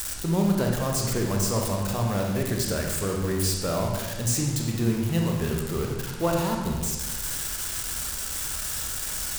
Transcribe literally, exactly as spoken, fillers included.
The moment I concentrate myself on Comrade Bickerstaff for a brief spell, and seem to be doing him a bit of good, what happens?